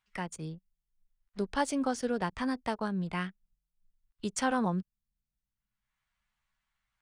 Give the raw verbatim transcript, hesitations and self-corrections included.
까지 높아진 것으로 나타났다고 합니다. 이처럼 엄